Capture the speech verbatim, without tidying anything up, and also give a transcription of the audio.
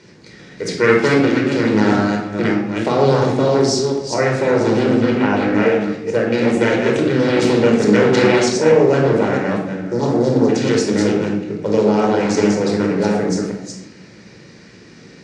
It's very important that you can uh, you know, follow how follows R F L is a given pattern, right? That means that if you mention that the Node.js or a web environment, we'll have a little more teachers to know, although a lot of my examples are going to reference